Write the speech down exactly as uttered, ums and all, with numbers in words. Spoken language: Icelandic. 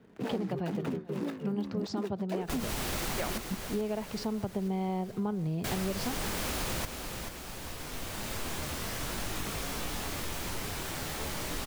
kynningaþættinum. Núna ert þú í sambandi með Jakob. Já. Ég er ekki í sambandi með manni, en ég er í sambandi.